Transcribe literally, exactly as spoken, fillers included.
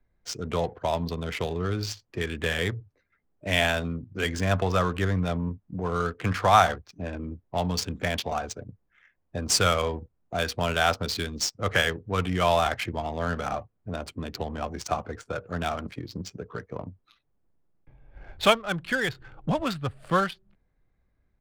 s- adult problems on their shoulders day to day. And the examples I were giving them were contrived and almost infantilizing. And so I just wanted to ask my students, okay, what do you all actually want to learn about? And that's when they told me all these topics that are now infused into the curriculum. So I'm I'm curious, what was the first